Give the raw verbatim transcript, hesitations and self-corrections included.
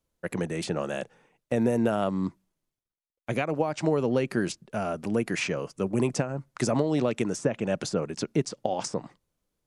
recommendation on that. And then um, I got to watch more of the Lakers, uh, the Lakers show, The Winning Time, because I'm only like in the second episode. It's it's awesome.